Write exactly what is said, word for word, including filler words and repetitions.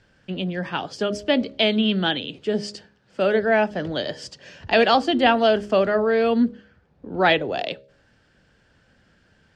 in your house. Don't spend any money. Just photograph and list. I would also download Photo Room right away.